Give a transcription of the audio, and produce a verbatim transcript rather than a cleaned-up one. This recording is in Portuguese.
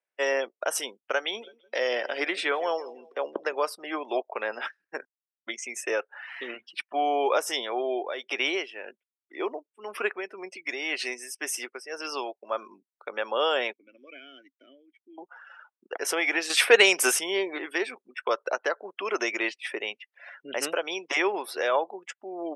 É, assim, pra mim, eh, a religião é um é um negócio meio louco, né, né, bem sincero. Sim. Que tipo, assim, o a igreja eu não não frequento muito igreja em específico, assim, às vezes eu vou com uma com a minha mãe, com a minha namorada e tal, tipo, eh, são igrejas diferentes, assim, e vejo, tipo, a até a cultura da igreja é diferente. Mas Uhum. pra mim Deus é algo, tipo,